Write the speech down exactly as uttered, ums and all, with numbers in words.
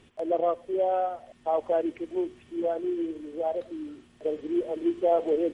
لە ڕاستیە هاوکاریکردنی پشتیوانی وزارەتی دەرگری ئەمریکا بۆ هێز